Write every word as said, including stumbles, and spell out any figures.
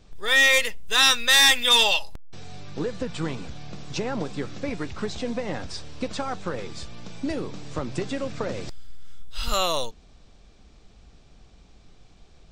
Read the manual! Live the dream. Jam with your favorite Christian bands. Guitar Praise. New from Digital Praise. Oh.